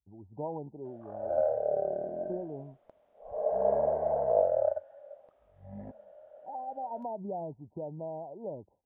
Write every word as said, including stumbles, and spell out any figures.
was going through, right? Feeling. I'm gonna be honest with you, man. Look,